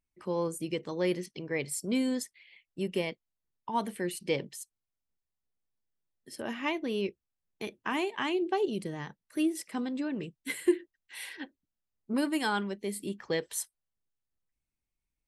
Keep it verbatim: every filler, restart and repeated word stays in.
articles, you get the latest and greatest news, you get all the first dibs. So I highly, I, I invite you to that. Please come and join me. Moving on with this eclipse.